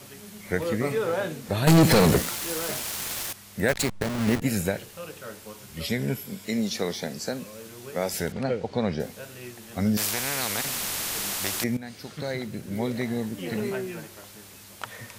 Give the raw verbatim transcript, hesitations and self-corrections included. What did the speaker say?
rakibi daha iyi tanıdık. Gerçekten ne bizler düşünebiliyorsun, en iyi çalışan insan Galatasaray'dan evet. Okan Hoca. Analizlerine rağmen beklediğinden çok daha iyi bir molde gördük.